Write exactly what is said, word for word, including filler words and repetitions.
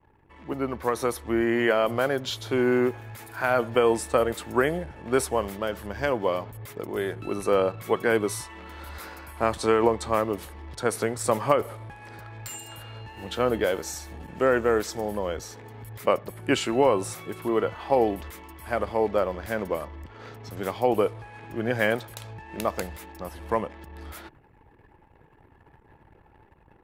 Within the process, we uh, managed to have bells starting to ring. This one made from a handlebar that we was uh, what gave us, after a long time of testing, some hope, which only gave us very, very small noise. But the issue was if we were to hold, how to hold that on the handlebar. So if you were to hold it in your hand, nothing, nothing from it.